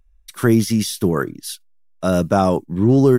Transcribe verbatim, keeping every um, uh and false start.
crazy stories about rulers